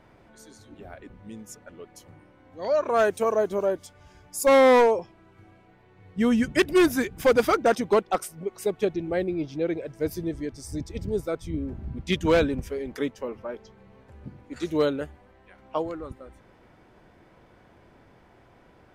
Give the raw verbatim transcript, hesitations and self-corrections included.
This is, yeah, it means a lot to me. All right, all right, all right. So, you, you, it means for the fact that you got accepted in mining engineering at Wits University, it means that you, you did well in, in grade twelve, right? You did well, eh? Yeah. How well was that?